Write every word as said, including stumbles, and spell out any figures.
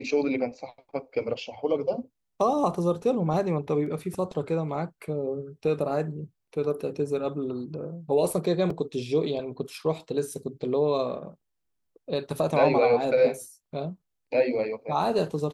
الشغل اللي كان صاحبك مرشحه لك ده؟ اه اعتذرت لهم عادي، ما انت بيبقى في فترة كده معاك، آه، تقدر عادي، تقدر تعتذر قبل ال... هو اصلا كده كده ما كنتش جو يعني، ما كنتش رحت لسه، كنت اللي هو اتفقت معاهم ايوه على ايوه ميعاد فاهم. بس، فاهم. ايوه ايوه فاهم. فعادي اعتذرت